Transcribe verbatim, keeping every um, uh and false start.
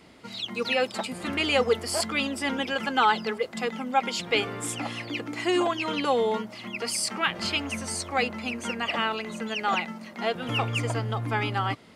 You'll be too familiar with the screams in the middle of the night, the ripped open rubbish bins, the poo on your lawn, the scratchings, the scrapings and the howlings in the night. Urban foxes are not very nice.